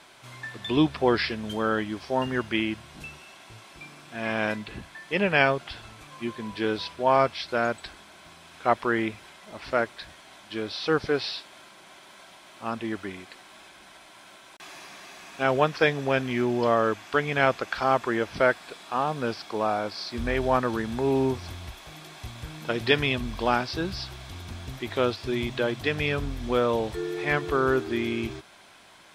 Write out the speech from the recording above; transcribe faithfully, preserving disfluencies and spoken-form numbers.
the blue portion where you form your bead, and in and out you can just watch that coppery effect just surface onto your bead. Now, one thing when you are bringing out the coppery effect on this glass, you may want to remove didymium glasses, because the didymium will hamper the